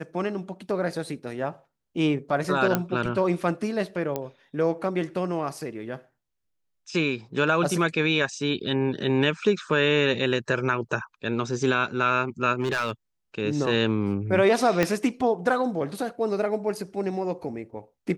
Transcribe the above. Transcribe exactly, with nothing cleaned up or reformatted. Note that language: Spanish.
se ponen un poquito graciositos, ¿ya? Y parecen todos Claro, un claro. poquito infantiles, pero luego cambia el tono a serio, ¿ya? Sí, yo la Así última que, que vi así en, en Netflix fue El Eternauta, que no sé si la, la, la has mirado, que es... no. em, Pero ya sabes, es tipo Dragon Ball. ¿Tú sabes cuando Dragon Ball se pone en modo cómico?